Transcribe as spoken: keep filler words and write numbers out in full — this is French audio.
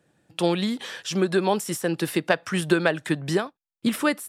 Ton lit, je me demande si ça ne te fait pas plus de mal que de bien. Il faut être